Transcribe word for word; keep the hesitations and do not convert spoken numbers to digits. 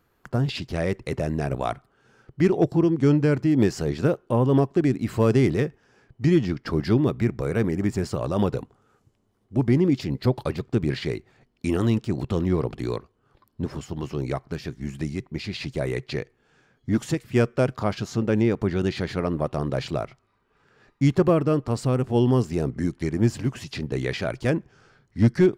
şikayet edenler var. Bir okurum gönderdiği mesajda ağlamaklı bir ifadeyle biricik çocuğuma bir bayram elbisesi alamadım. Bu benim için çok acıklı bir şey. İnanın ki utanıyorum diyor. Nüfusumuzun yaklaşık yüzde yetmişi şikayetçi. Yüksek fiyatlar karşısında ne yapacağını şaşıran vatandaşlar. İtibardan tasarruf olmaz diyen büyüklerimiz lüks içinde yaşarken yükü